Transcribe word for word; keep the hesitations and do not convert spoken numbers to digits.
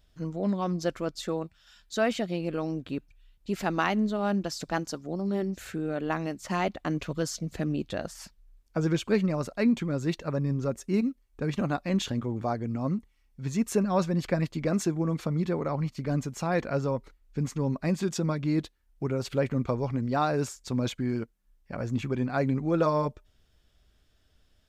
Wohnraumsituation solche Regelungen gibt, die vermeiden sollen, dass du ganze Wohnungen für lange Zeit an Touristen vermietest. Also wir sprechen ja aus Eigentümersicht, aber in dem Satz eben, da habe ich noch eine Einschränkung wahrgenommen. Wie sieht es denn aus, wenn ich gar nicht die ganze Wohnung vermiete oder auch nicht die ganze Zeit? Also wenn es nur um Einzelzimmer geht oder es vielleicht nur ein paar Wochen im Jahr ist, zum Beispiel, ja, weiß nicht, über den eigenen Urlaub.